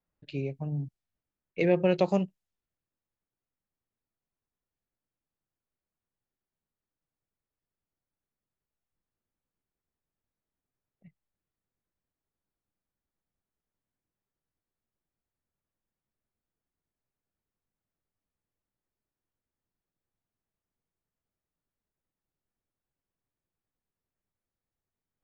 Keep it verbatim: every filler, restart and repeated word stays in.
কি এখন এ ব্যাপারে তখন।